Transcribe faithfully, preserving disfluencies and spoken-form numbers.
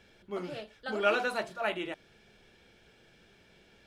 มึงมึงแล้วเราจะใส่ชุดอะไรดีเนี่ย